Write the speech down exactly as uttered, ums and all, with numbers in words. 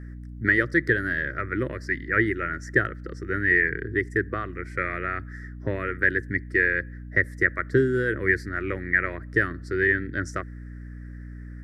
Men jag tycker den är överlag, så jag gillar den skarpt. Alltså den är ju riktigt ball att köra. Har väldigt mycket häftiga partier och just den här långa rakan. Så det är ju en, en stapp